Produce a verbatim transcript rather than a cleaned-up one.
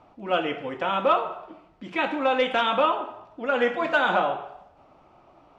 ou là, les points est en bas. Puis quand ou là, les est en bas, ou là, les points est en haut.